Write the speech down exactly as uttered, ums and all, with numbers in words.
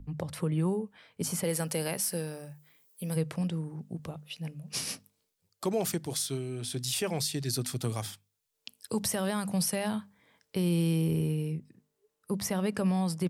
mon portfolio. Et si ça les intéresse, euh, ils me répondent ou, ou pas, finalement. Comment on fait pour se, se différencier des autres photographes ? Observer un concert et observer comment on se, dé,